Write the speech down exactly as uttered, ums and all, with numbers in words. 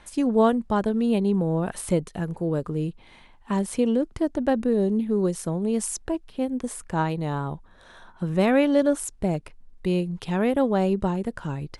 "You won't bother me any more," said Uncle Wiggily, as he looked at the baboon, who was only a speck in the sky now, a very little speck being carried away by the kite.